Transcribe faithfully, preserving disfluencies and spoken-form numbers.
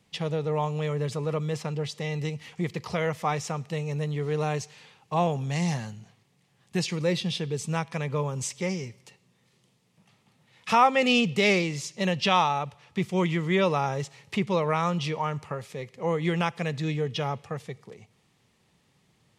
each other the wrong way, or there's a little misunderstanding, or you have to clarify something, and then you realize, oh man, this relationship is not going to go unscathed. How many days in a job before you realize people around you aren't perfect, or you're not going to do your job perfectly?